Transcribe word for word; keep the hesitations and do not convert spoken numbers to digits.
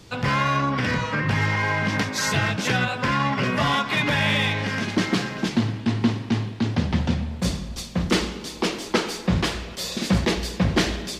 Such a funky man.